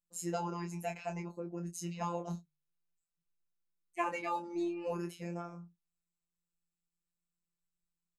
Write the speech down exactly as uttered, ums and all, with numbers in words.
记得我都已经在看那个回国的机票了，假的要命，我的天呐！